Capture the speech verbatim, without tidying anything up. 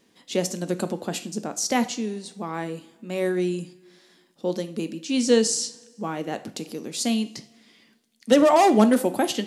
She asked another couple questions about statues, why Mary holding baby Jesus, why that particular saint. They were all wonderful questions.